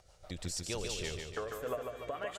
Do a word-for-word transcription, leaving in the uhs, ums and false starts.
due to skill issue.